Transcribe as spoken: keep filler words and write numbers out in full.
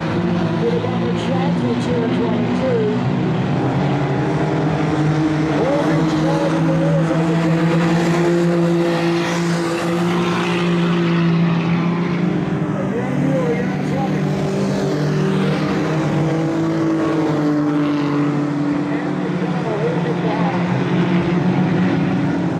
Could have got the track to two twenty-two. Orange flag in the wheels on the